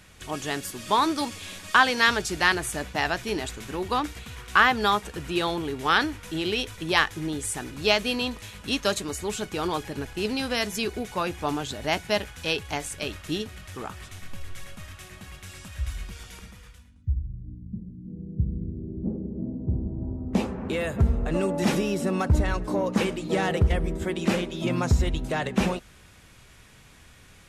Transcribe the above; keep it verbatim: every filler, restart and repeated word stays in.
o Jamesu Bondu, ali nama će danas pevati nešto drugo. I'm not the only one ili Ja nisam jedini, i to ćemo slušati onu alternativniju verziju u kojoj pomaže reper A S A P Rocky. Yeah, a new disease in my town called idiotic. Every pretty lady in my city got it point.